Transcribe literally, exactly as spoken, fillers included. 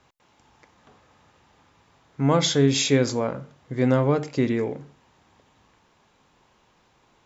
маша исчезла, виноват кирилл.